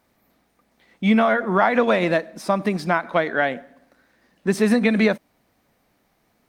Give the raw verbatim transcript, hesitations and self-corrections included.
You know right away that something's not quite right. This isn't going to be a